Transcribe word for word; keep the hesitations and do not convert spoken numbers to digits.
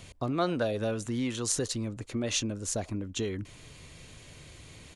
On Monday there was the usual sitting of the Commission of the second of June.